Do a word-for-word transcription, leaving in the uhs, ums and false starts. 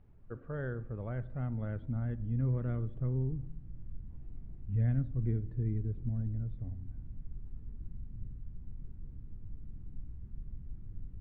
prayer for the last time last night. You know what I was told? Janice will give it to you this morning in a song.